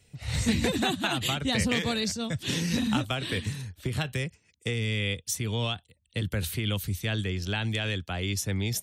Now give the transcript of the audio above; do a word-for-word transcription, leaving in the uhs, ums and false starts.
Aparte, ya solo por eso. Aparte, fíjate, eh, sigo el perfil oficial de Islandia, del país Semist,